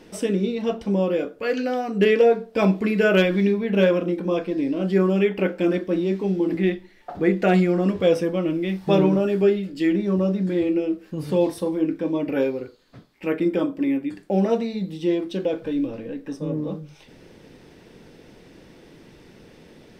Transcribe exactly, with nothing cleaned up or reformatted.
ऐसे नहीं हथ मारिया पहला देख ला कंपनी का रेवन्यू भी ड्राइवर नहीं कमा के देना जे उन्होंने ट्रकों के पहिए घूमणगे बई तां ही उन्होंने पैसे बनणगे पर उन्होंने बई जिहड़ी उन्हों दी main source of income uh driver trucking कंपनियां दी उन्हों दी जेब च डाका ही मारिया एक हिसाब का।